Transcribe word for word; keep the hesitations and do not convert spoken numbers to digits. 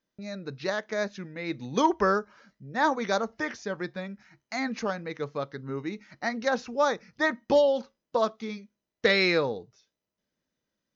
and the jackass who made Looper. Now we gotta fix everything and try and make a fucking movie. And guess what? They both fucking failed.